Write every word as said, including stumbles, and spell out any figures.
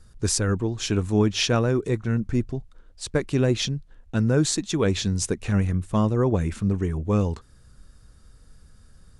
The cerebral should avoid shallow, ignorant people, speculation, and those situations that carry him farther away from the real world.